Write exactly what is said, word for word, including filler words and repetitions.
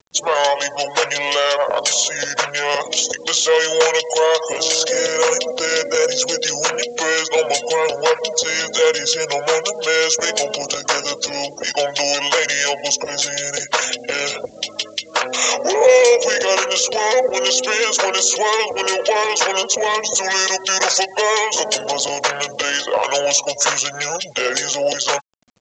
Smile, leave them in your lap, I can see it in your eyes. Sleep is how you wanna cry, cause you're scared out in bed. Daddy's with you when you press. On my grind, wiping tears. Daddy's in, I'm on the mess. We gon' put together through. We gon' do it, lady, almost crazy in it, yeah. Whoa, we got in this world. When it spins, when it swirls, when it whirls, when it twirls. Two little beautiful girls. Nothing puzzled in the days. I know it's confusing you. Daddy's always on